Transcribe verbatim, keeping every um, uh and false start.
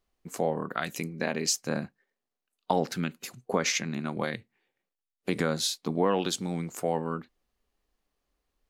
forward? I think that is the ultimate question in a way, because the world is moving forward.